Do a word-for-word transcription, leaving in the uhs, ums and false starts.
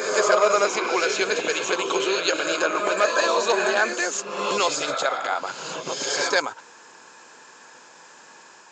Cerrada las circulaciones Periférico Sur y Avenida López Mateos, donde antes no se encharcaba. Noticias Tema.